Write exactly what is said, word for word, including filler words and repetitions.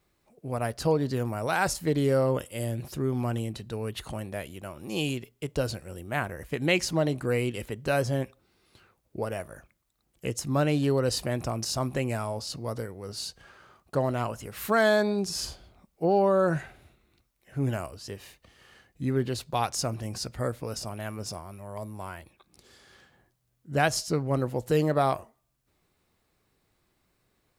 what I told you to do in my last video and threw money into Dogecoin that you don't need, it doesn't really matter. If it makes money, great. If it doesn't, whatever. It's money you would have spent on something else, whether it was going out with your friends or who knows, if you would just bought something superfluous on Amazon or online. That's the wonderful thing about